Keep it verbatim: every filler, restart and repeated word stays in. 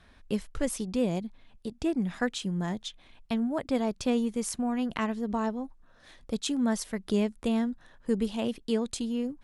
If Pussy did, it didn't hurt you much. And what did I tell you this morning out of the Bible? That you must forgive them who behave ill to you,